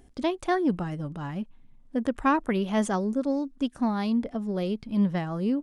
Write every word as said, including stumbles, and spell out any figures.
Did I tell you, by the by, that the property has a little declined of late in value?